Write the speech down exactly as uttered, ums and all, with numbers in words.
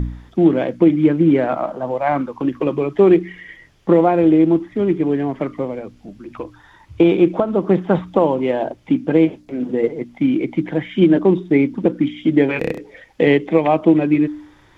e poi via via lavorando con i collaboratori provare le emozioni che vogliamo far provare al pubblico. E, e quando questa storia ti prende e ti, e ti trascina con sé, tu capisci di aver eh, trovato una direzione